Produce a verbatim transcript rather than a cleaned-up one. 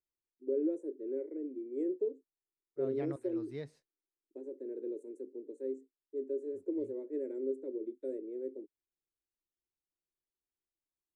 vuelvas a tener rendimientos. Pero, pero ya no de los diez. Vas a tener de los once punto seis. Y entonces es como okay. se va generando esta bolita de nieve. Como...